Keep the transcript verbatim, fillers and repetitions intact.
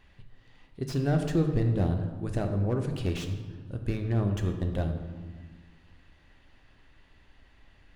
It's enough to have been done without the mortification of being known to have been done.